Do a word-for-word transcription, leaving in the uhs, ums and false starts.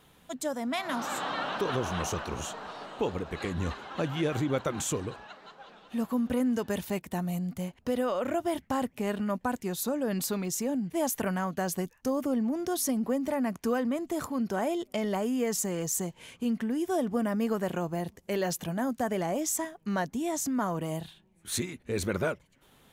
mucho de menos. Todos nosotros. Pobre pequeño, allí arriba tan solo. Lo comprendo perfectamente, pero Robert Parker no partió solo en su misión. De astronautas de todo el mundo se encuentran actualmente junto a él en la I S S, incluido el buen amigo de Robert, el astronauta de la E S A, Matthias Maurer. Sí, es verdad.